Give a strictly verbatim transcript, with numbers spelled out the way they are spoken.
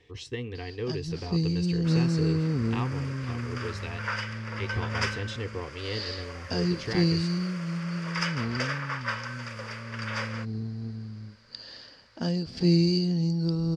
First thing that I noticed about the Mister Obsessive album cover was that it caught my attention, it brought me in, and then when I heard the track, it's... Are you feeling good?